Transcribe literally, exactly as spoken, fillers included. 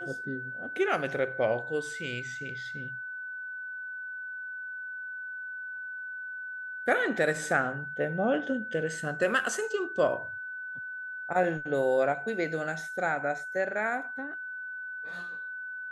Infatti, Un chilometro è poco, sì, sì, sì. Però è interessante, molto interessante. Ma senti un po'. Allora, qui vedo una strada sterrata